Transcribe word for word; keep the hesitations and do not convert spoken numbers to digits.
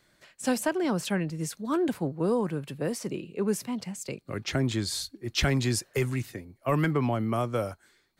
So suddenly I was thrown into this wonderful world of diversity. It was fantastic. It changes, it changes everything. I remember my mother